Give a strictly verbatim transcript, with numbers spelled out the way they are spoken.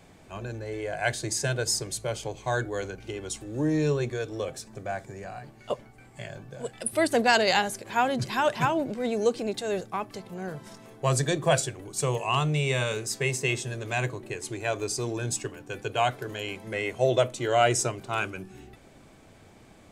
And they uh, actually sent us some special hardware that gave us really good looks at the back of the eye. Oh. And, uh, First, I've got to ask, how did how how were you looking at each other's optic nerve? Well, it's a good question. So on the uh, space station in the medical kits, we have this little instrument that the doctor may may hold up to your eye sometime, and